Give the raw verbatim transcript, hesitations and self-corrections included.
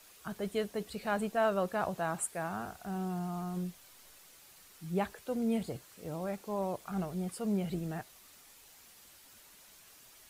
A teď, je, teď přichází ta velká otázka, uh, jak to měřit. Jo? Jako, ano, něco měříme.